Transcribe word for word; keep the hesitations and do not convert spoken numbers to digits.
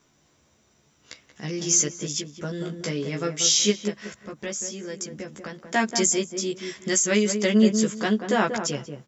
Алиса, ты ебанутая, я вообще-то попросила тебя ВКонтакте зайти на свою страницу ВКонтакте.